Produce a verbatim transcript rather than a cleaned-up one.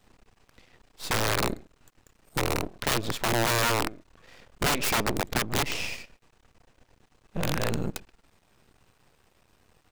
So we'll close this one now, make sure that we publish, and